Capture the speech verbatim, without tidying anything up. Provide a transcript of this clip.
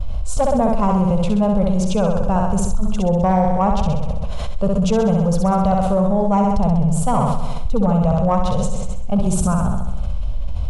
Stepan Arkadyevitch remembered his joke about this punctual bald watchmaker, that the German was wound up for a whole lifetime himself to wind up watches, and he smiled.